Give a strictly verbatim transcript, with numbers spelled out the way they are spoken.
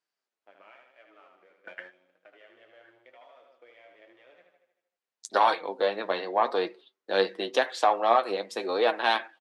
Rồi, ok, nếu vậy thì quá tuyệt. Rồi thì chắc xong đó thì em sẽ gửi anh ha.